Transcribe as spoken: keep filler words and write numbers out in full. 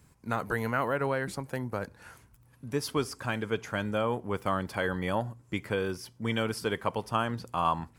not bring them out right away or something, but... This was kind of a trend, though, with our entire meal, because we noticed it a couple times. Um,